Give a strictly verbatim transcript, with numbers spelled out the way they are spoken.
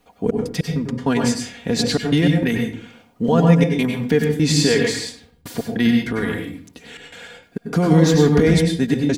with ten points as Trieste won the game fifty-six forty-three. The Cougars were paced, they did